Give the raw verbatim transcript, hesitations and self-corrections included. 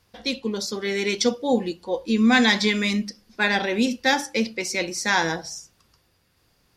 Artículos sobre Derecho Público y Management para revistas especializadas.